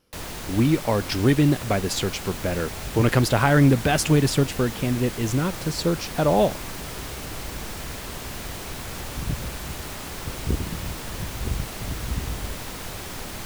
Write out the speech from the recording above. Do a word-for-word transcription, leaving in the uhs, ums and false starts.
We are driven by the search for better. But when it comes to hiring, the best way to search for a candidate is not to search at all.